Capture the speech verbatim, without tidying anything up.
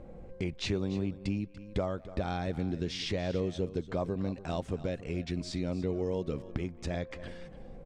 A chillingly deep, dark dive into the shadows of the government alphabet agency underworld of big tech